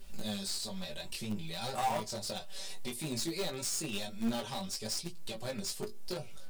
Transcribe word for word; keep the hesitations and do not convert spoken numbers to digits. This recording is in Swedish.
eh, som är den kvinnliga. Ja. Liksom så här. Det finns ju en scen när han ska slicka på hennes fötter.